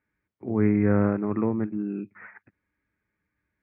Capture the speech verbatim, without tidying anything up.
ونقول لهم ال...